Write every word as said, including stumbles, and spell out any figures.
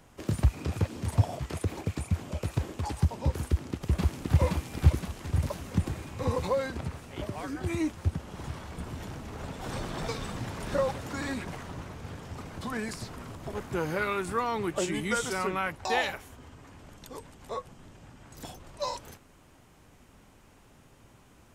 I need help me, please. What the hell is wrong with you? You medicine. Sound like death.